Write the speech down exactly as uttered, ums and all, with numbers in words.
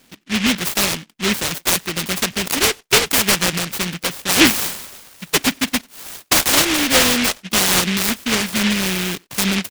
you need the same resource documents or something. I don't think I've ever mentioned before. I'm reading by Matthew Henry Clements